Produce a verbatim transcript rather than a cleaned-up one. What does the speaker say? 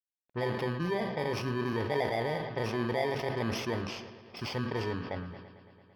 L'alcaldia o regidoria delegada resoldrà les reclamacions, si se'n presenten.